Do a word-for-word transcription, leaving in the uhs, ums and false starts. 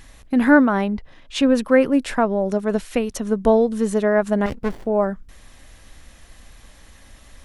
In her mind, she was greatly troubled over the fate of the bold visitor of the night before.